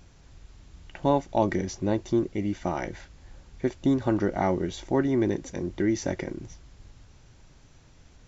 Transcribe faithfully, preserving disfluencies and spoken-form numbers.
twelve August nineteen eighty-five, fifteen hundred hours forty minutes and three seconds.